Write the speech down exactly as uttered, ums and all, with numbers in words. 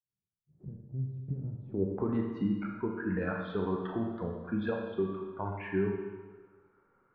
Cette inspiration politique populaire se retrouve dans plusieurs autres peintures.